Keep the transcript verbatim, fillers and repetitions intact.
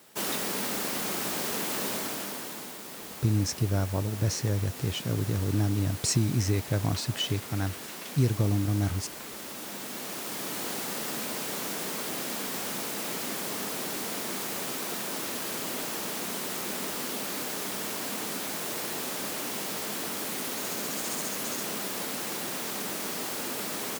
Pilinszkivel való beszélgetésre, ugye, hogy nem ilyen pszi izékre van szükség, hanem irgalomra, mert hogy